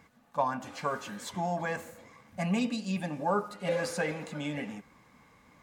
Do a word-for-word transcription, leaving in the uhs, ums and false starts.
gone to church and school with, and maybe even worked in the same community.